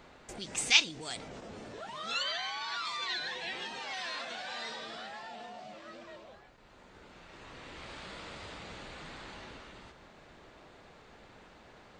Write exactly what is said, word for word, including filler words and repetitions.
Squeak said he would.